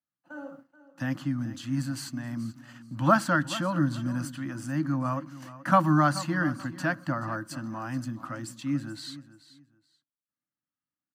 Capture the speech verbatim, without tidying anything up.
Thank you in Jesus' name. Bless our children's ministry as they go out. Cover us here and protect our hearts and minds in Christ Jesus.